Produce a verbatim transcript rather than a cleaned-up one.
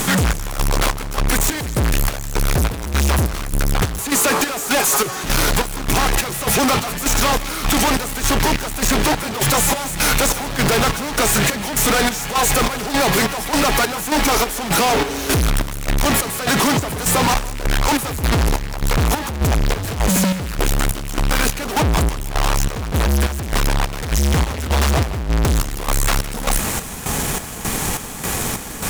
Sie ist seitdem das Letzte, was du Parkkämpfst auf hundertachtzig Grad. Du wunderst dich und bunkerst dich im Dunkeln auf das war's. Das Glück in deiner Klunkers sind kein Grund für deinen Spaß, denn mein Hunger bringt auch hundert deiner Fluglacher zum Grab. Grundsatz, deine Kundschaft ist am Arzt. Umsatz, ich kenn Runden.